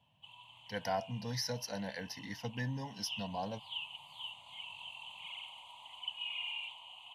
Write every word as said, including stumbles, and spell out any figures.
Der Datendurchsatz einer L T E-Verbindung ist normalerweise